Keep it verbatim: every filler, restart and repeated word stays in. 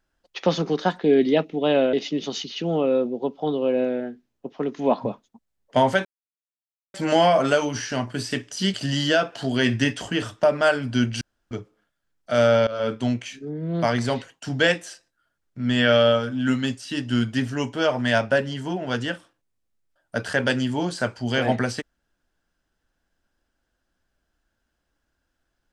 Tu penses au contraire que l'I A pourrait, euh, les films de science-fiction, euh, reprendre le, reprendre le pouvoir, quoi. Bah, en fait, moi, là où je suis un peu sceptique, l'I A pourrait détruire pas mal de jobs. Euh, donc, Mmh. par exemple, tout bête, mais euh, le métier de développeur, mais à bas niveau, on va dire, à très bas niveau, ça pourrait Ouais. remplacer